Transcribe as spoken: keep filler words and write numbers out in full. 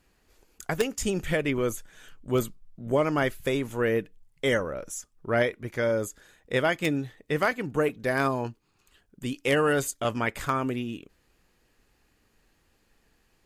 I think Team Petty was was one of my favorite eras, right? Because if I can if I can break down the eras of my comedy